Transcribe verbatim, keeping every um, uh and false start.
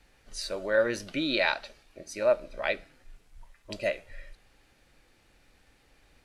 So where is B at? It's the eleventh, right? Okay.